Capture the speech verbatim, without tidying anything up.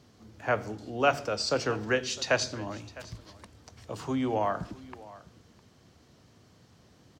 have left us such a rich testimony of who you are.